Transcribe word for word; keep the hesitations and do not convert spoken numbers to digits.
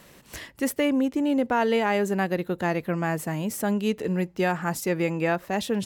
त्यस्तै मितिनी नेपालले आयोजना गरेको कार्यक्रममा चाहिँ सङ्गीत, नृत्य, हास्य व्यङ्ग्य, फ्यासन